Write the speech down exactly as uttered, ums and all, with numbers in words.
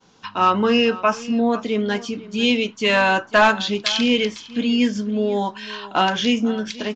Мы посмотрим на тип девять также через призму жизненных стратегий.